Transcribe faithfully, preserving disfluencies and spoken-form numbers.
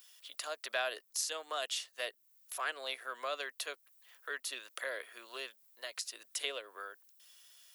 She talked about it so much that finally her mother took her to the parrot who lived next to the Taylor bird.